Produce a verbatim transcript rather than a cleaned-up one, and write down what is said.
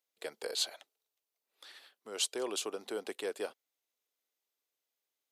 liikenteeseen. Myös teollisuuden työntekijät ja